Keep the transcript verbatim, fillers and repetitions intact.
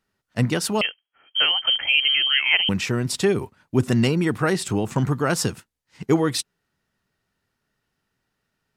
And guess what? So insurance too, with the Name Your Price tool from Progressive. It works